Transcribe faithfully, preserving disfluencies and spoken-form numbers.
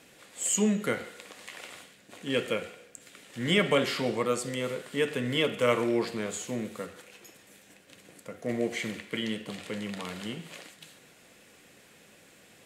Сумка это небольшого размера, это не дорожная сумка в таком общем принятом понимании.